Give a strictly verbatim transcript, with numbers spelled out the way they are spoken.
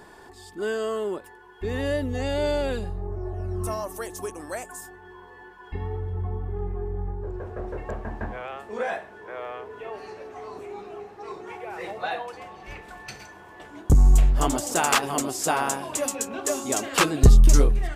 Slim business. Tom French with them rats. Yeah. Who that? Yeah. Homicide, homicide. Yeah, I'm killing this drip.